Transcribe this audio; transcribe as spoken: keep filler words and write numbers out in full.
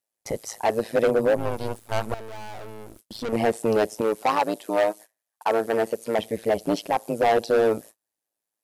Also für den gehobenen Dienst braucht man ja hier in Hessen jetzt nur Fachabitur. Aber wenn das jetzt zum Beispiel vielleicht nicht klappen sollte,